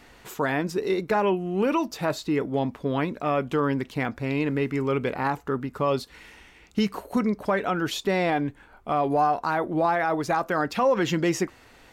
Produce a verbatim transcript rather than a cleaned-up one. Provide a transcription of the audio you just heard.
friends. It got a little testy at one point uh, during the campaign and maybe a little bit after because he couldn't quite understand uh, while I, why I was out there on television basically